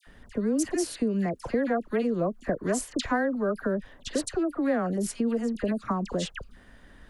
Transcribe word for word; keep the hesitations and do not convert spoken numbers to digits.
Therese had assumed that cleared up ready look that rests the tired worker just to look around and see what has been accomplished.